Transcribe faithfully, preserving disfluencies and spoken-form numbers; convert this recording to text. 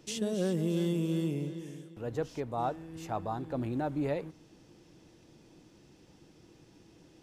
रजब के बाद शाबान का महीना भी है।